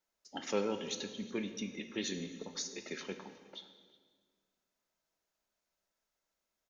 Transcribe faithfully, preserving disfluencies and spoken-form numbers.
en faveur du statut politique des prisonniers corses était fréquente.